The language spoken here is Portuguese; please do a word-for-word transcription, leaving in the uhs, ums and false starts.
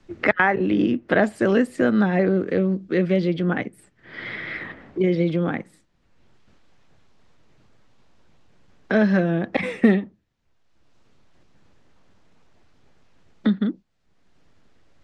Ficar ali para selecionar, eu, eu, eu viajei demais. Viajei demais. Aham. Uhum.